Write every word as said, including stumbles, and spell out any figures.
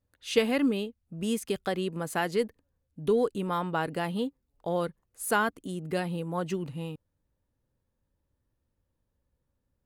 شہر میں بیس کے قریب مساجد، دو امام بارگاہیں اور سات عید گاہیں موجود ہیں۔